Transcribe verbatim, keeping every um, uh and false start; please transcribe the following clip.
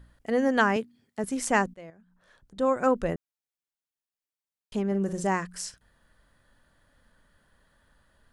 And in the night, as he sat there, the door opened. He came in with his axe.